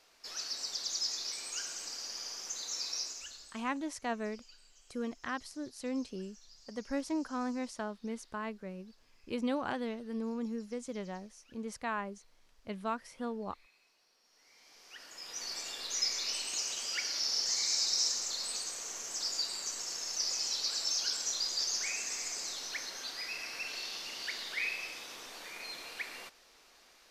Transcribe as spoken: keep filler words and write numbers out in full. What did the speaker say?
I have discovered, to an absolute certainty, that the person calling herself Miss Bygrave is no other than the woman who visited us, in disguise, at Vauxhall Walk.